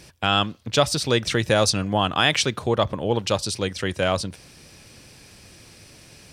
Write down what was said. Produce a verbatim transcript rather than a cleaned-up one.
Um, Justice League three thousand one. I actually caught up on all of Justice League three thousand